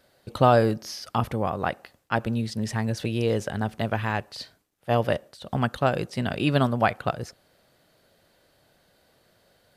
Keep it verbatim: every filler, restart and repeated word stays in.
clothes after a while. Like I've been using these hangers for years and I've never had velvet on my clothes, you know, even on the white clothes.